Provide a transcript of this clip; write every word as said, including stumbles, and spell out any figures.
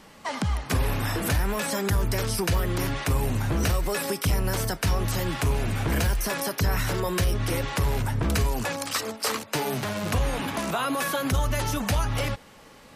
Vamos, I know that you want it, boom. Lovers, we cannot stop counting, boom. Ra-ta-ta-ta, I'ma make it, boom, boom, boom, boom. Vamos, I know that you want it.